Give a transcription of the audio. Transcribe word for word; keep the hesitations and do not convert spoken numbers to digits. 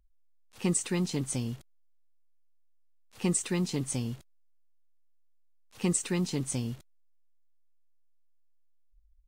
Constringency. Constringency. Constringency.